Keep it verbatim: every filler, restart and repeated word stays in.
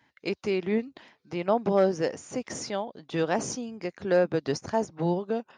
était l'une des nombreuses sections du Racing Club de Strasbourg.